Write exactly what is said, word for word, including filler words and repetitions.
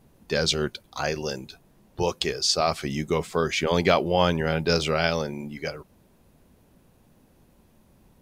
desert island book is. Safa, you go first. You only got one. You're on a desert island. You got to